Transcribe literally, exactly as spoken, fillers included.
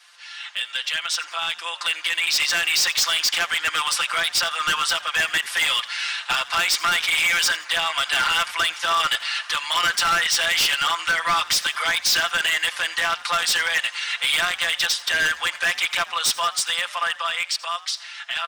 In the Jamison Park, Auckland Guineas, he's only six lengths covering them. It was the Great Southern that was up about midfield. Uh, Pacemaker here is Endowment, a half length on. Demonetization on the rocks, the Great Southern, and if in doubt, closer in. Iago just uh, went back a couple of spots there, followed by Xbox. Out